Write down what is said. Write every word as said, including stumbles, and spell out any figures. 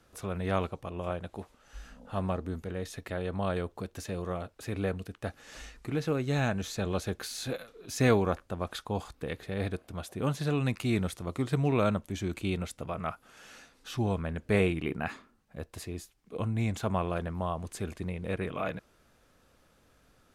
sellainen jalkapallo aina, kun Hammarbyn peleissä käy ja maajoukkuetta seuraa silleen, mutta että kyllä se on jäänyt sellaiseksi seurattavaksi kohteeksi ja ehdottomasti on se sellainen kiinnostava. Kyllä se mulle aina pysyy kiinnostavana Suomen peilinä, että siis on niin samanlainen maa, mutta silti niin erilainen.